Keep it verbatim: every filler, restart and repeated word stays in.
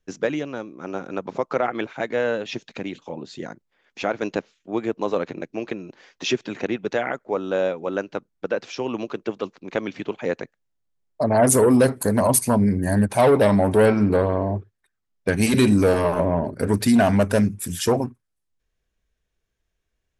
بالنسبه لي انا انا انا بفكر اعمل حاجه شيفت كارير خالص يعني. مش عارف انت في وجهه نظرك انك ممكن تشيفت الكارير بتاعك، ولا ولا انت بدات في شغل وممكن تفضل مكمل فيه طول حياتك؟ انا عايز اقول لك انا اصلا يعني متعود على موضوع ال- تغيير ال- الروتين عامه في الشغل.